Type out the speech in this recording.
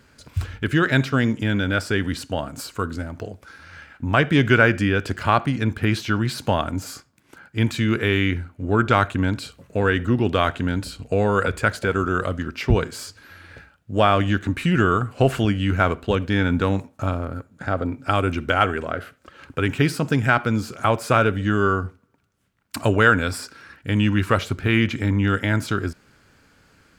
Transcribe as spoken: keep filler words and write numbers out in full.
If you're entering in an essay response, for example, it might be a good idea to copy and paste your response into a Word document or a Google document or a text editor of your choice. While your computer, hopefully you have it plugged in and don't uh, have an outage of battery life. But in case something happens outside of your awareness and you refresh the page and your answer is